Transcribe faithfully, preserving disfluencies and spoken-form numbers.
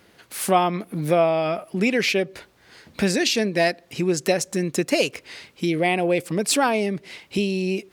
from the leadership position that he was destined to take. He ran away from Mitzrayim. He